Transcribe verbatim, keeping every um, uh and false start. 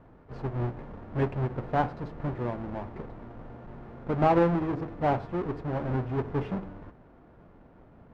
so we're making it the fastest printer on the market. But not only is it faster, it's more energy efficient.